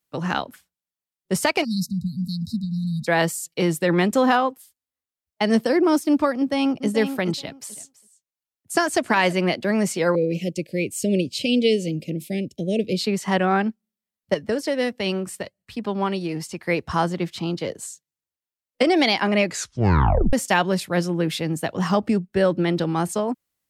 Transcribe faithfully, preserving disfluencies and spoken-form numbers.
health. The second most important thing people want to address is their mental health. And the third most important thing is their friendships. It's not surprising that during this year where we had to create so many changes and confront a lot of issues head on, that those are the things that people want to use to create positive changes. In a minute, I'm going to explore established resolutions that will help you build mental muscle